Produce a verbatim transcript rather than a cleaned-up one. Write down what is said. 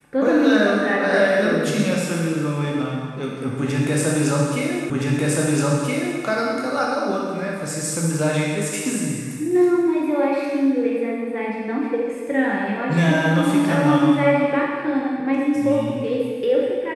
Pois Totalmente contrário da é, é, eu não sua. tinha essa visão aí, não. Eu, eu podia ter essa visão porque, podia ter essa visão porque o cara não quer largar o outro, né? Assim, essa amizade aí tá esquisita. Não, mas eu acho que em inglês a amizade não fica estranha. Eu acho que Não, não fica é uma não. amizade bacana. Mas em Sim. português eu ficaria